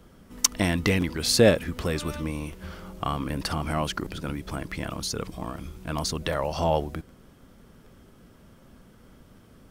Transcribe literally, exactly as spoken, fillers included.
And Danny Grissett, who plays with me um, in Tom Harrell's group, is going to be playing piano instead of Oren. And also Daryl Hall will be